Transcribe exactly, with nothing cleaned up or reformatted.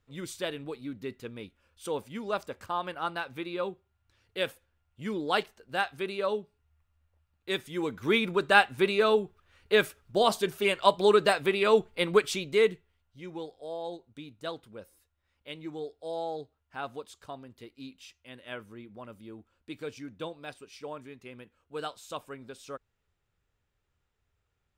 you said and what you did to me. So if you left a comment on that video, if you liked that video, if you agreed with that video, if Boston Fan uploaded that video, in which he did, you will all be dealt with. And you will all have what's coming to each and every one of you, because you don't mess with Sean's Entertainment without suffering this circumstance.